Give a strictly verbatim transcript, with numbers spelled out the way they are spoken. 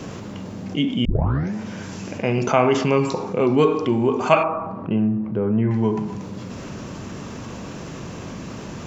It is encouragement for a work to work hard in the new world.